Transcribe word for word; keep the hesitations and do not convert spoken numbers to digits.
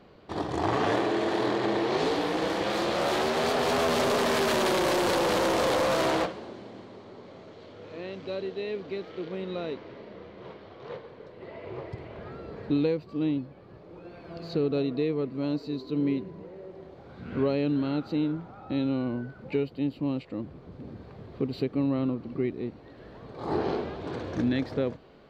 And Daddy Dave gets the green light. Left lane. So Daddy Dave advances to meet Ryan Martin and uh, Justin Swanstrom for the second round of the grade eight. Next up,